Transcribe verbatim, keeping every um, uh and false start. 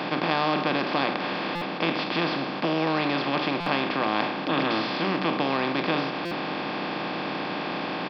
for powered, but it's like, it's just boring as watching paint dry. Mm-hmm. It's super boring because